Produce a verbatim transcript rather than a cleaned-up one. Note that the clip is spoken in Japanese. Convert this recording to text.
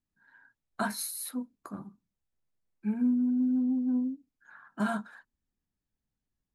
あ、そっか。うーん。あ、